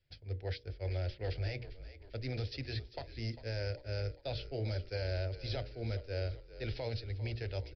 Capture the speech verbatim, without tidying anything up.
van de borsten van uh, Floor van Eek. Dat iemand dat ziet, dus ik pak die uh, uh, tas vol met, uh, of die zak vol met uh, telefoons en ik mieter dat